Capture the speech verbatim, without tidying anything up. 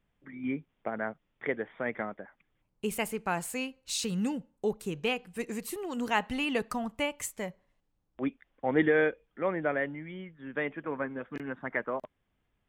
oublié pendant près de cinquante ans. Et ça s'est passé chez nous, au Québec. Veux, veux-tu nous, nous rappeler le contexte? Oui. On est le, là, on est dans la nuit du vingt-huit au vingt-neuf mai mille neuf cent quatorze.